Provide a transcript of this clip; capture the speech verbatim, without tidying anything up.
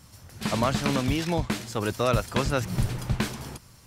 Amarse a uno mismo sobre todas las cosas.